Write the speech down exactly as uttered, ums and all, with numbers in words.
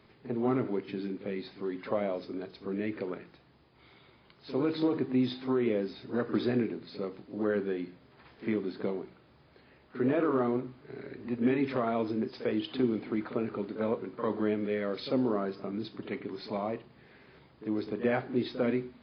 and one of which is in phase three trials, and that's vernaculant. So let's look at these three as representatives of where the field is going. Dronedarone uh, did many trials in its phase two and three clinical development program. They are summarized on this particular slide. There was the Daphne study,